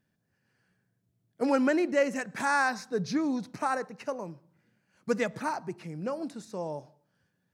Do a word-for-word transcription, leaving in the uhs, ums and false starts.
And when many days had passed, the Jews plotted to kill him. But their plot became known to Saul.